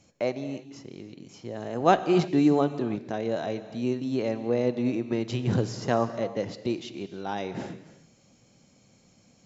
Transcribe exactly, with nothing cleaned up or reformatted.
Any savings, yeah. At what age do you want to retire ideally, and where do you imagine yourself at that stage in life?